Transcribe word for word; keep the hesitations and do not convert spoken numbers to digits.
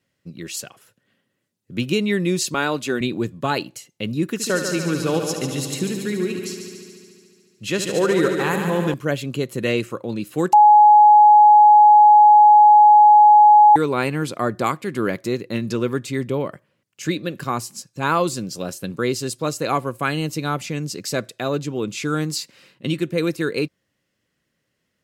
yourself. Begin your new smile journey with Byte, and you could start seeing results in just two to three weeks. Just order your at-home impression kit today for only fourteen dollars. Your aligners are doctor-directed and delivered to your door. Treatment costs thousands less than braces, plus they offer financing options, accept eligible insurance, and you could pay with your H